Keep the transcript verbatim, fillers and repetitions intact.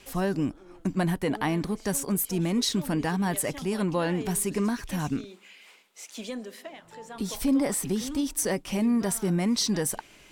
folgen. Und man hat den Eindruck, dass uns die Menschen von damals erklären wollen, was sie gemacht haben. Ich finde es wichtig zu erkennen, dass wir Menschen des